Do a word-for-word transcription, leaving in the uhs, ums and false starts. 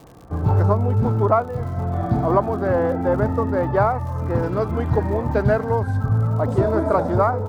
que son muy culturales. Hablamos de, de eventos de jazz, que no es muy común tenerlos aquí en nuestra ciudad.